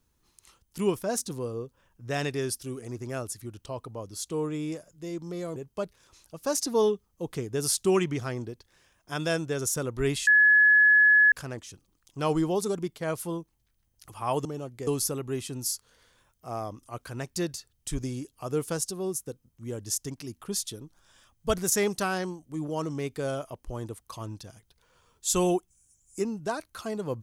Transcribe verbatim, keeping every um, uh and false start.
through a festival than it is through anything else. If you were to talk about the story, they may or may not. But a festival, okay, there's a story behind it, and then there's a celebration connection. Now, we've also got to be careful of how they may not get those celebrations um, are connected to the other festivals, that we are distinctly Christian, but at the same time, we want to make a, a point of contact. So in that kind of a